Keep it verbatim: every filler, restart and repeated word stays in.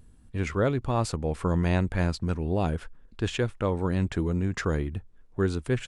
It is rarely possible for a man past middle life to shift over into a new trade where his efficiency